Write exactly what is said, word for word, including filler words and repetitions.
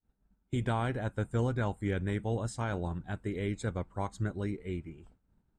He died at the Philadelphia Naval Asylum at the age of approximately eighty.